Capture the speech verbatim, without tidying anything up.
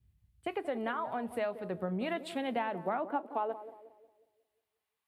Tickets are now on sale for the Bermuda Trinidad World Cup qualification.